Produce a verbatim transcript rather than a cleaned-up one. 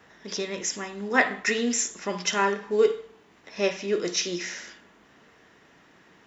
Okay, next mine. What dreams from childhood have you achieved?